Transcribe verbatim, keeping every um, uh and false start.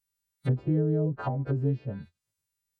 Material composition.